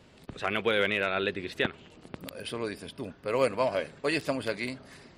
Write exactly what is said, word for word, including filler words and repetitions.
O sea, no puede venir al Atleti Cristiano. No, eso lo dices tú. Pero bueno, vamos a ver. Hoy estamos aquí